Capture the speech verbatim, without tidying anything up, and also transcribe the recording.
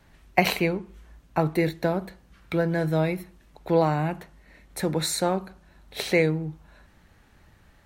elliw, awdurdod, blynyddoedd, gwlad, tywysog, lliw,